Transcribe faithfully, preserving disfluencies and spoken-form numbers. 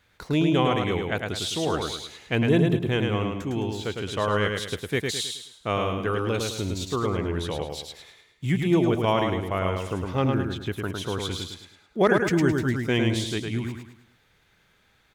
clean audio at the source, and then depend on tools such as R X to fix uh, their less than sterling results. You deal with audio files from hundreds of different sources. What are two or three things that you